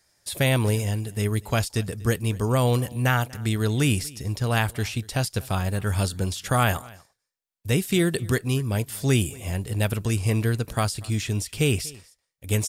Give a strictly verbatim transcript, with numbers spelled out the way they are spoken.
family, and they requested Brittany Barone not be released until after she testified at her husband's trial. They feared Brittany might flee and inevitably hinder the prosecution's case against